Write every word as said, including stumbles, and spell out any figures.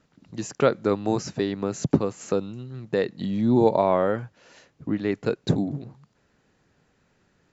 describe the most famous person that you are related to